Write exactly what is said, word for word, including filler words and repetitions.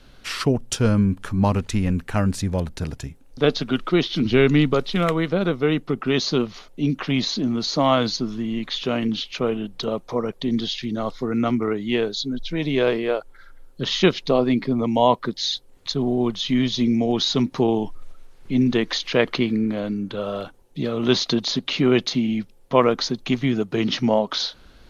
short-term commodity and currency volatility? That's a good question, Jeremy. But, you know, we've had a very progressive increase in the size of the exchange-traded uh, product industry now for a number of years. And it's really a, uh, a shift, I think, in the markets towards using more simple index tracking and, uh, you know, listed security products that give you the benchmarks